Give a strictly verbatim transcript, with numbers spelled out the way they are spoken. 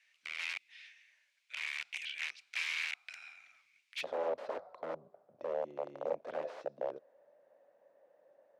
in realtà uh, ci sono un sacco di interessi dietro.